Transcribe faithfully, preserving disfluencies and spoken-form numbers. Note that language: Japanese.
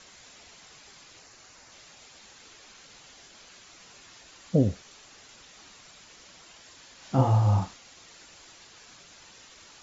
おう。ああ。